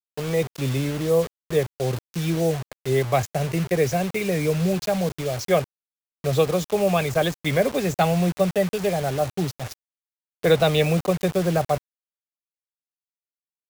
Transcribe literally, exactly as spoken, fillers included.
un equilibrio deportivo eh, bastante interesante y le dio mucha motivación. Nosotros como Manizales, primero pues estamos muy contentos de ganar las justas, pero también muy contentos de la participación